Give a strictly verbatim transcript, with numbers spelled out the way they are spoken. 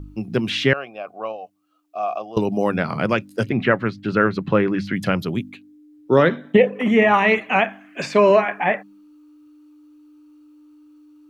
them sharing that role uh, a little more now. I like. I think Jeffress deserves to play at least three times a week. Right? Yeah. Yeah. I. I so I. I